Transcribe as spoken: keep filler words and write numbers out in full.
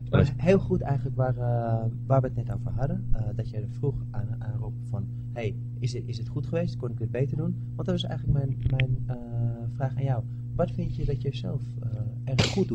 Dat was heel goed eigenlijk waar, uh, waar we het net over hadden. Uh, dat je vroeg aan, aan Rob van, hey, is het, is het goed geweest? Kon ik dit beter doen? Want dat was eigenlijk mijn, mijn uh, vraag aan jou. Wat vind je dat je zelf uh, erg goed doet?